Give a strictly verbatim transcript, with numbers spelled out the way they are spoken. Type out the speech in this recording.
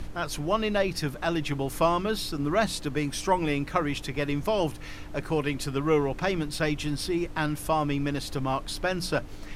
That's one in eight of eligible farmers, and the rest are being strongly encouraged to get involved, according to the Rural Payments Agency and Farming Minister Mark Spencer.